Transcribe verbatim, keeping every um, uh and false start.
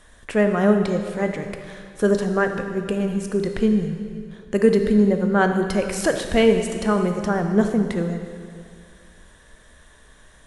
Tray my own dear Frederick, so that I might but regain his good opinion, the good opinion of a man who takes such pains to tell me that I am nothing to him.